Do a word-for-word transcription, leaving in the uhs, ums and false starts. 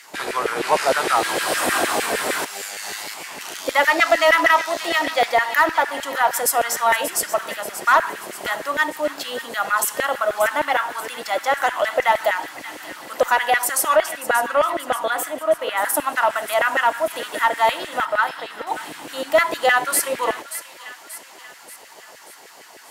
Tidak hanya bendera merah putih yang dijajakan, tapi juga aksesoris lain seperti ketupat, gantungan kunci, hingga masker berwarna merah putih dijajakan oleh pedagang. Untuk harga aksesoris dibanderol lima belas ribu rupiah, sementara bendera merah putih dihargai lima belas ribu hingga tiga ratus ribu rupiah.